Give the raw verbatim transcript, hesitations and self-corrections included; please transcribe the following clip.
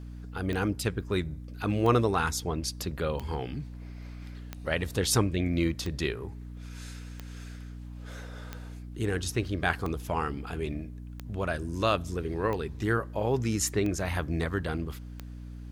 I mean, I'm typically, I'm one of the last ones to go home, right? If there's something new to do. You know, just thinking back on the farm, I mean, what I loved living rurally, there are all these things I have never done before.